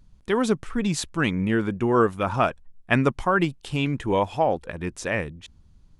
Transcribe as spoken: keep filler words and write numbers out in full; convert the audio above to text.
There was a pretty spring near the door of the hut, and the party came to a halt at its edge.